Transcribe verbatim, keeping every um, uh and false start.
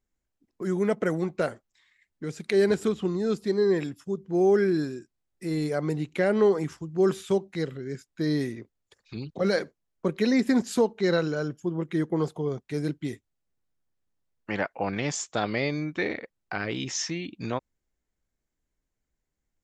Oye, una pregunta. Yo sé que allá en Estados Unidos tienen el fútbol eh, americano y fútbol soccer. Este, ¿Mm? ¿cuál, es- ¿por qué le dicen soccer al, al fútbol que yo conozco, que es del pie? Mira, honestamente, ahí sí no